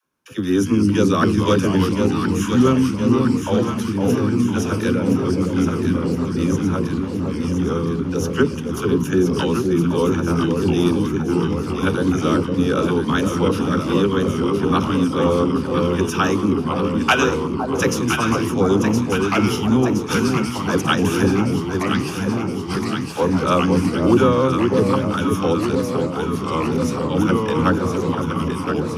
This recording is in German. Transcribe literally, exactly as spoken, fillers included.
gewesen. Miyazaki wollte mich führen, auch, auch, das hat er dann irgendwie gelesen, hat äh, das Skript zu dem Film aussehen soll, hat er abgelehnt und hat dann gesagt, nee, also mein Vorschlag wäre, wir machen, äh, wir zeigen alle sechsundzwanzig Folgen am Kino als ein Film und ähm, oder wir machen eine Fortsetzung und ähm, das hat auch halt Endtag, das ist auch halt Endtag.